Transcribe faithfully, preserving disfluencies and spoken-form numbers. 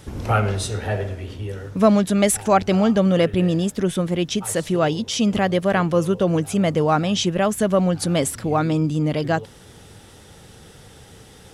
Vă mulțumesc foarte mult, domnule prim-ministru, sunt fericit să fiu aici și, într-adevăr, am văzut o mulțime de oameni și vreau să vă mulțumesc, oameni din Regat.